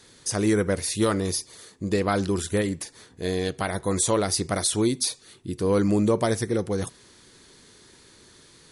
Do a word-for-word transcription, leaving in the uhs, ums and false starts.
salir versiones de Baldur's Gate eh, para consolas y para Switch, y todo el mundo parece que lo puede jugar.